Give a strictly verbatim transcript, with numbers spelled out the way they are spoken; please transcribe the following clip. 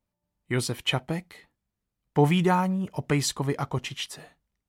Josef Čapek, Povídání o pejskovi a kočičce.